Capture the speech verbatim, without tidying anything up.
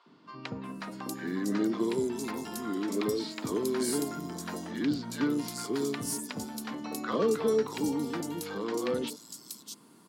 И медовым настоем из детства, как окуталась